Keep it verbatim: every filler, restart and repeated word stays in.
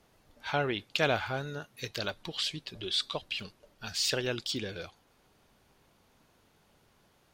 Harry Callahan est à la poursuite de Scorpion, un serial killer.